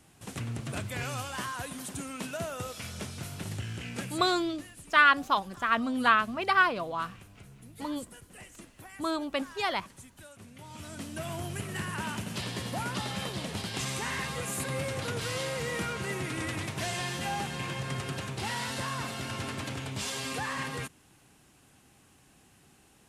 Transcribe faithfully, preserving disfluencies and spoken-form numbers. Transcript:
มึงจานสองจานมึงล้างไม่ได้เหรอวะมึงมือมึงเป็นเหี้ยแหละ